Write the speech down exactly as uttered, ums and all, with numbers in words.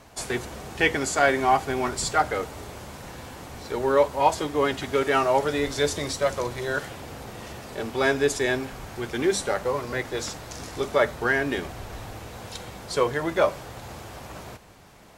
They've taken the siding off and they want it stuccoed. So we're also going to go down over the existing stucco here and blend this in with the new stucco and make this look like brand new. So here we go.